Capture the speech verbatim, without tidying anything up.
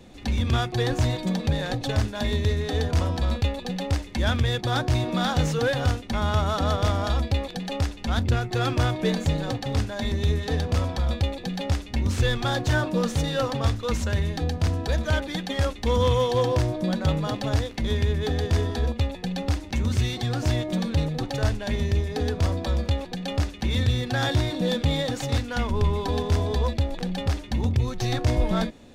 Kimapenzi tumeachana ye mama, yamebaki mazoea. Hata kama penzi hakuna ye mama, kusema jambo sio makosa ye. Weka bibi yako mwana mama ye. Juzi juzi tulikutana ye mama, ili na lile mie sina o. Ukujibu